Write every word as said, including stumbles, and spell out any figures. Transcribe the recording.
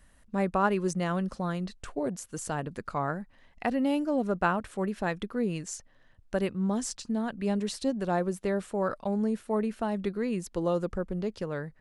My body was now inclined towards the side of the car, at an angle of about forty-five degrees, but it must not be understood that I was therefore only forty-five degrees below the perpendicular.